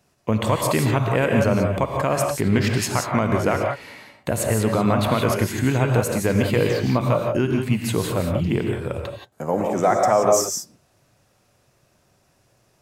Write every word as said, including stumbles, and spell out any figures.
Und trotzdem hat er in seinem Podcast Gemischtes Hack mal gesagt, dass er sogar manchmal das Gefühl hat, dass dieser Michael Schumacher irgendwie zur Familie gehört. Warum ich gesagt habe, dass